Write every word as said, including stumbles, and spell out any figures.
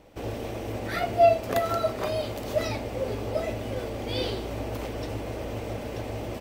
I didn't know these chips would what you mean.